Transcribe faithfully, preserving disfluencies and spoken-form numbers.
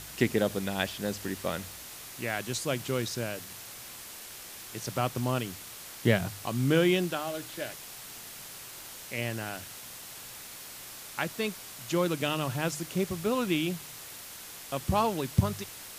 kick it up a notch, and that's pretty fun. Yeah, just like Joy said, it's about the money. Yeah. A million dollar check. And uh, I think Joey Logano has the capability of probably punting